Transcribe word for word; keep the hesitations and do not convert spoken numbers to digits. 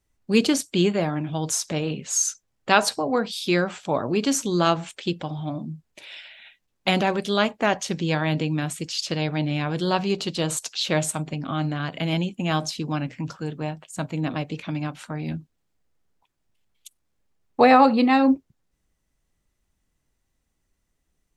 we just be there and hold space. That's what we're here for. We just love people home. And I would like that to be our ending message today, Renee. I would love you to just share something on that and anything else you want to conclude with, something that might be coming up for you. Well, you know,